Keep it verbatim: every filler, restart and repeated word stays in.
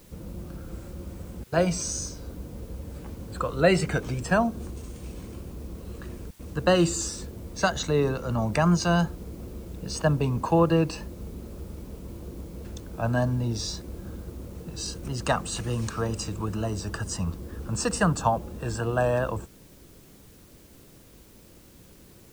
Base, it's got laser cut detail. The base is actually an organza. It's then being corded, and then these these gaps are being created with laser cutting. And sitting on top is a layer of